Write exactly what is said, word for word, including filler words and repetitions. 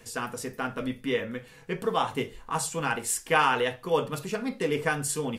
sessanta settanta bpm e provate a suonare scale, accordi, ma specialmente le canzoni